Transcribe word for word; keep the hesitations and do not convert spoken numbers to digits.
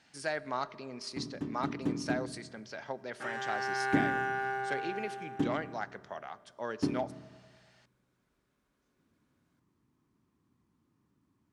They have marketing and system, marketing and sales systems that help their franchises scale. So even if you don't like a product or it's not